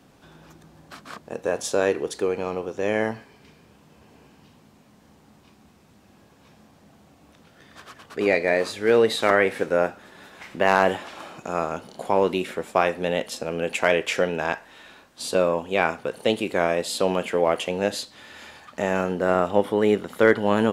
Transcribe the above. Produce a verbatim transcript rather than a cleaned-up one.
at that side, what's going on over there. But yeah, guys, really sorry for the bad uh, quality for five minutes, and I'm going to try to trim that. So yeah, but thank you guys so much for watching this, and uh, hopefully the third one